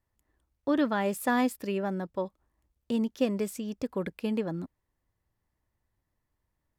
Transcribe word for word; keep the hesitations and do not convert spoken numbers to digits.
ഒരു വയസ്സായ സ്ത്രീ വന്നപ്പോ എനിക്ക് എൻറെ സീറ്റ് കൊടുക്കേണ്ടി വന്നു.